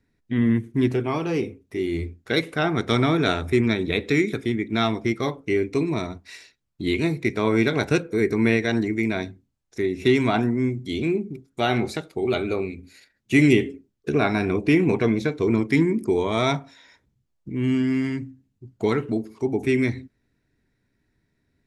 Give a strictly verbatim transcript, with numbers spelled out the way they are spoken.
Ừ, như tôi nói đây thì cái cái mà tôi nói là phim này giải trí, là phim Việt Nam mà khi có Kiều Anh Tuấn mà diễn ấy, thì tôi rất là thích, bởi vì tôi mê cái anh diễn viên này. Thì khi mà anh diễn vai một sát thủ lạnh lùng chuyên nghiệp, tức là anh này nổi tiếng, một trong những sát thủ nổi tiếng của ừm, của bộ của bộ phim này,